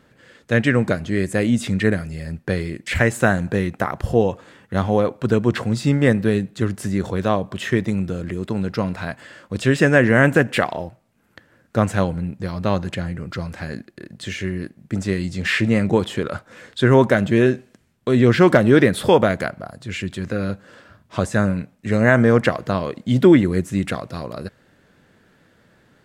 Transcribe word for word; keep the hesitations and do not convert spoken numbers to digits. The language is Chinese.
但这种感觉也在疫情这两年被拆散、被打破，然后不得不重新面对，就是自己回到不确定的流动的状态。我其实现在仍然在找刚才我们聊到的这样一种状态，就是并且已经十年过去了，所以说我感觉我有时候感觉有点挫败感吧，就是觉得好像仍然没有找到，一度以为自己找到了。